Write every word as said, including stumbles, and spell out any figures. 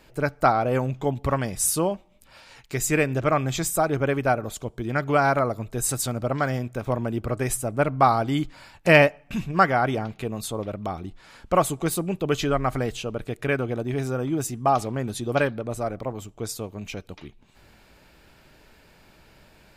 trattare un compromesso che si rende però necessario per evitare lo scoppio di una guerra, la contestazione permanente, forme di protesta verbali e magari anche non solo verbali. Però su questo punto poi ci torna Fleccio, perché credo che la difesa della Juve si basa, o meglio si dovrebbe basare proprio su questo concetto qui.